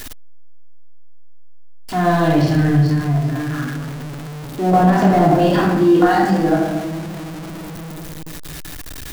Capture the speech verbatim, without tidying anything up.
ใช่ใช่ใช่นะคะตัวนักแสดงนี้ทำดีมากจริงๆ